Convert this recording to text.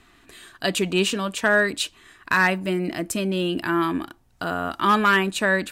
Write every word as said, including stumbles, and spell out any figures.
a traditional church. I've been attending um, an online church